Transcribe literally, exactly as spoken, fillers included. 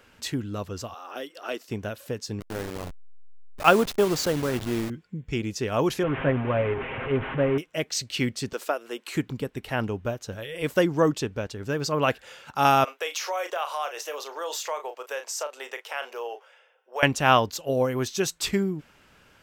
two lovers. I, I think that fits in very well. I would feel the same way as you, P D T. I would feel the same way if they executed the fact that they couldn't get the candle better. If they wrote it better. If they were so like, um, they tried their hardest, there was a real struggle, but then suddenly the candle went out, or it was just too